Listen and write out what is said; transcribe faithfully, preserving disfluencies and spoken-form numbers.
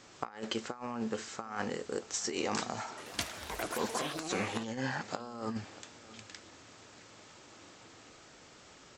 Like if I wanted to find it, let's see, I'm gonna go closer here. Um,